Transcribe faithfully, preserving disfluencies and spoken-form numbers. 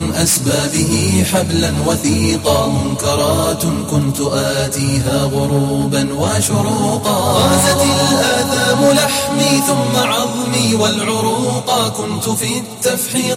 أسبابه حبلا وثيقا منكرات كنت آتيها غروبا وشروقا غازت الآثام لحمي ثم عظمي والعروقا كنت في التفحيط